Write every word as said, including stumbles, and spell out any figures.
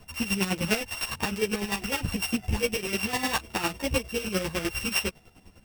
qui viendrait à demander ce qui pourrait déjà enfin, compléter leur fiche